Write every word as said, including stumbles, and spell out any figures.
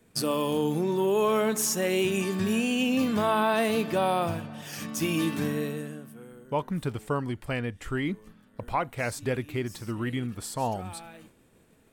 O Lord, save me, my God, deliver. Welcome to The Firmly Planted Tree, a podcast dedicated to the reading of the Psalms.